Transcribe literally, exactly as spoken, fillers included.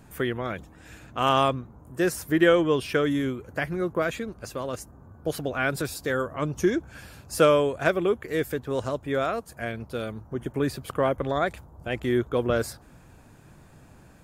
for your mind. Um, this video will show you a technical question as well as possible answers thereunto. So have a look if it will help you out, and um, would you please subscribe and like? Thank you. God bless.